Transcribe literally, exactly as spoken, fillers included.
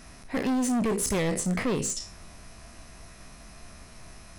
Her ease and good spirits increased.